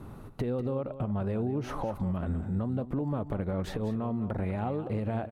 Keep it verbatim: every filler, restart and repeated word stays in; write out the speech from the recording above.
Theodor Amadeus Hoffmann, nom de pluma perquè el seu nom real era